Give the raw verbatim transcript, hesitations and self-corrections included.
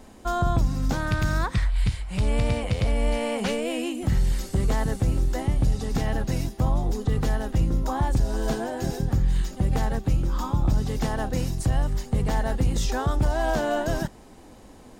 Stronger.